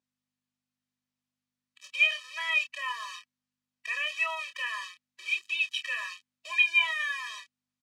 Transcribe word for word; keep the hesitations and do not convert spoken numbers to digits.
Дерзнайка, коровенка, лисичка, у меня!